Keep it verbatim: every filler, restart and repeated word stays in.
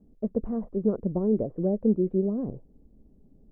If the past is not to bind us, where can duty lie?